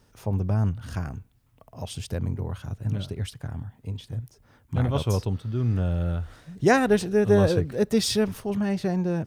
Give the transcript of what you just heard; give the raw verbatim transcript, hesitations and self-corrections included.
van de baan gaan als de stemming doorgaat en ja. als de Eerste Kamer instemt. Maar er was dat... wel wat om te doen. Uh, ja, dus de, de, het is uh, volgens mij zijn de